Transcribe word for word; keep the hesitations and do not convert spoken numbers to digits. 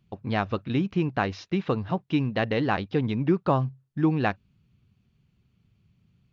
Một nhà vật lý thiên tài Stephen Hawking đã để lại cho những đứa con, luôn lạc